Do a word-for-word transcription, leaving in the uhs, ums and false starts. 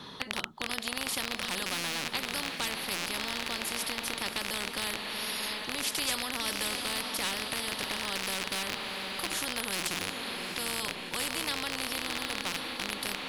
কোনো জিনিস আমি ভালো বানালাম একদম পারফেক্ট, যেমন কনসিস্টেন্সি থাকা দরকার, মিষ্টি যেমন হওয়ার দরকার, চালটা যতটা হওয়ার দরকার, খুব সুন্দর হয়েছিল। তো ওই দিন আমার নিজের মনে হলো বাহ, আমি তো